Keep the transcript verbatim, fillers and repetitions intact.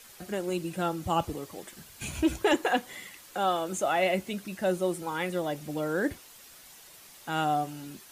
definitely become popular culture. um, so I, I think because those lines are like blurred, um,